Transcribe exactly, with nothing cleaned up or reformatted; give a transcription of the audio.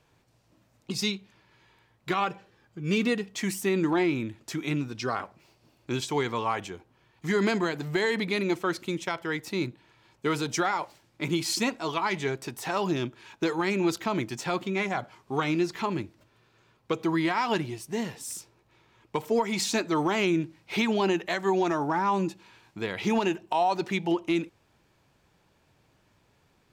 You see, God needed to send rain to end the drought. In the story of Elijah. If you remember, at the very beginning of First Kings chapter eighteen, there was a drought, and he sent Elijah to tell him that rain was coming, to tell King Ahab, rain is coming. But the reality is this. Before he sent the rain, he wanted everyone around there. He wanted all the people in